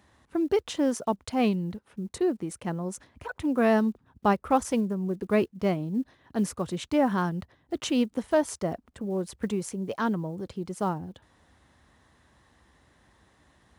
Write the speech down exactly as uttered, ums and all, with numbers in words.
From bitches obtained from two of these kennels, Captain Graham, by crossing them with the Great Dane and Scottish Deerhound, achieved the first step towards producing the animal that he desired.